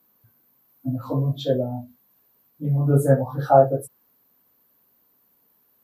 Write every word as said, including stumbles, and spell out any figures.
הנכונות של הלימוד הזה מוכיחה את עצמי.